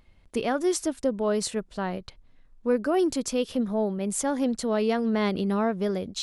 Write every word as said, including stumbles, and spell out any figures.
The eldest of the boys replied, "We're going to take him home and sell him to a young man in our village.